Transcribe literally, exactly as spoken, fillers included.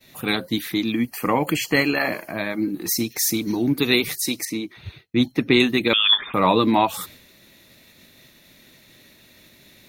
relativ viele Leute Fragen stellen, ähm, sei es im Unterricht, sei es in Weiterbildungen, vor allem macht